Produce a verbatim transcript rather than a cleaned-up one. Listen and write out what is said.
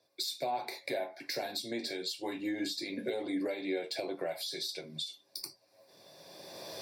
Spark gap transmitters were used in early radio telegraph systems.